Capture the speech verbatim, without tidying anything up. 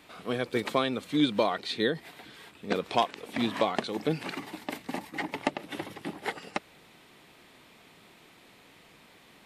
we have to find the fuse box here. We gotta pop the fuse box open.